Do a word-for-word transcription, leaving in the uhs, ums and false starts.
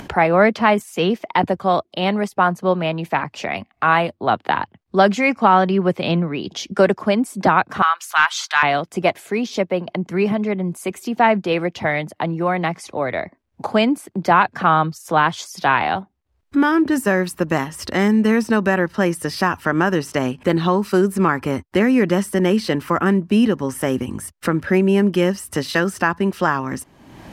prioritize safe, ethical, and responsible manufacturing. I love that. Luxury quality within reach. Go to quince.com slash style to get free shipping and three sixty-five day returns on your next order. Quince.com slash style. Mom deserves the best, and there's no better place to shop for Mother's Day than Whole Foods Market. They're your destination for unbeatable savings, from premium gifts to show-stopping flowers.